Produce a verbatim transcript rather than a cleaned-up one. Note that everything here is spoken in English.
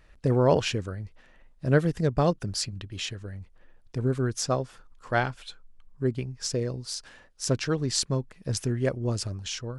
They were all shivering, and everything about them seemed to be shivering. The river itself, craft, rigging, sails, such early smoke as there yet was on the shore.